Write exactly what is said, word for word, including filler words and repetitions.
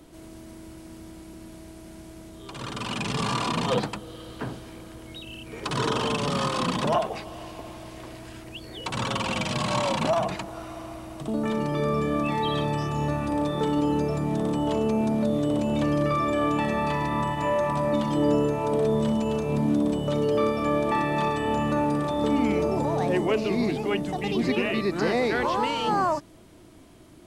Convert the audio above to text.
I wonder who's going to be today. Search me.